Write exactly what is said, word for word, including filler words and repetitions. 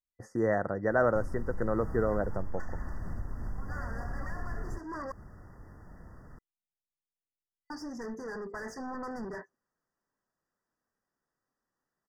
Cierra, ya la verdad siento que no lo quiero ver tampoco. Sin sentido, me parece un mundo ninja.